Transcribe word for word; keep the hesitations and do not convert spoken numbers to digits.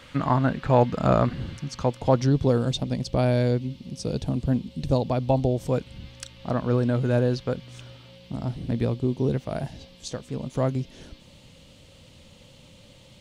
on it called uh, it's called Quadrupler or something. It's by a, it's a tone print developed by Bumblefoot. I don't really know who that is, but uh, maybe I'll Google it if I start feeling froggy.